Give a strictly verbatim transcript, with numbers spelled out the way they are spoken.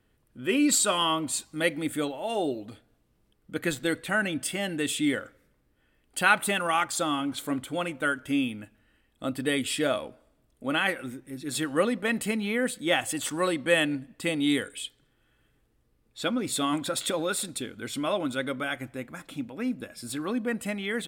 These songs make me feel old because they're turning ten this year. Top ten rock songs from twenty thirteen on today's show. When I, has it really been ten years? Yes, it's really been ten years. Some of these songs I still listen to. There's some other ones I go back and think, I can't believe this. Has it really been ten years?